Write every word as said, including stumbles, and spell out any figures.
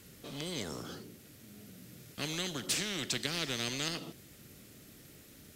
more. I'm number two to God, and I'm not